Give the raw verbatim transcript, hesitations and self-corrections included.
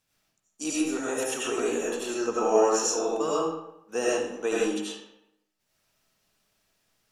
If you have to wait until the war is over, then wait.